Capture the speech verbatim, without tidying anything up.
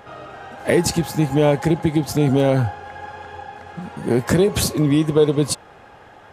AIDS gibt's nicht mehr, Grippe gibt's nicht mehr, Krebs in jeder Beziehung.